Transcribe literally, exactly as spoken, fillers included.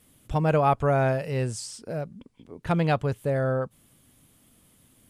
Palmetto Opera is uh, coming up with their